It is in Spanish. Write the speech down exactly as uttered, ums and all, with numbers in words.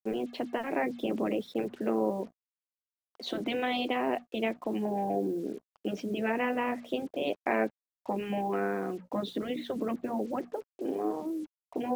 comida chatarra, que por ejemplo su tema era, era como incentivar a la gente a como a construir su propio huerto, como, como